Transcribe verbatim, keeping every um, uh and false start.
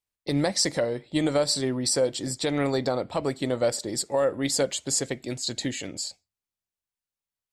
In Mexico, university research is generally done at public universities or at research-specific institutions.